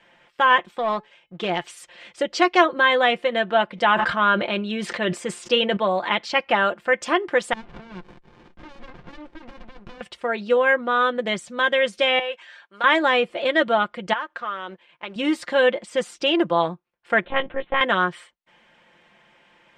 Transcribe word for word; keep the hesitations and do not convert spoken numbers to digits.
thoughtful gifts. So check out my life in a book dot com and use code SUSTAINABLE at checkout for ten percent for your mom this Mother's Day. my life in a book dot com and use code SUSTAINABLE for ten percent off.